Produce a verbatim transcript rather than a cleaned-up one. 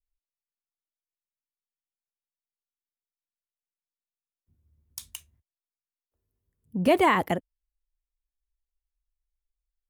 Gada a ƙar